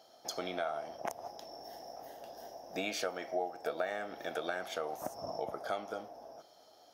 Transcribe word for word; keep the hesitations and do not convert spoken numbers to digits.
twenty-nine. These shall make war with the Lamb, and the Lamb shall overcome them.